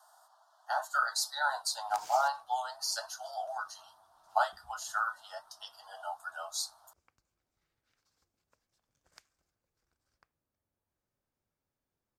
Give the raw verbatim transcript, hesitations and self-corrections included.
After experiencing a mind-blowing sensual orgy, Mike was sure he had taken an overdose.